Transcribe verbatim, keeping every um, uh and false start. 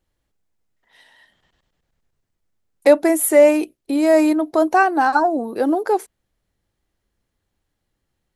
Eu pensei, e aí no Pantanal? Eu nunca